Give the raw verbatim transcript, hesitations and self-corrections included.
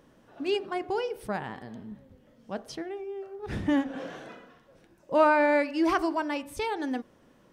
Meet my boyfriend. What's your name? Or you have a one-night stand and the